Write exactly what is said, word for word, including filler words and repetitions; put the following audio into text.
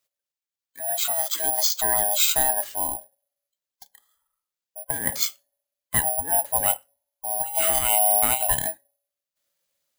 I'm not sure I told the story on the show before, but at one point, we had a neighbor